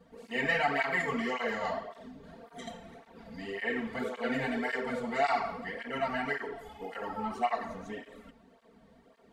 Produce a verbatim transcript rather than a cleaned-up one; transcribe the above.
Ni él era mi amigo ni yo lo llevaba. Ni él un peso tenía ni medio peso me daba, porque él no era mi amigo, porque no usaba calzoncillos.